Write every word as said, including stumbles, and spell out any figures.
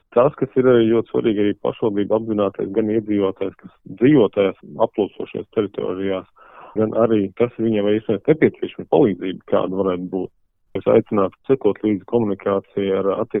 Tas, kas ir ļoti svarīgi arī pašvaldību apzināties, gan iedzīvotājs, kas dzīvotājs aplūsošajās teritorijās, gan arī, kas viņam īstenībā nepieciešama palīdzība, kāda varētu būt. Es aicinātu sekot līdzi komunikācijai ar attiecību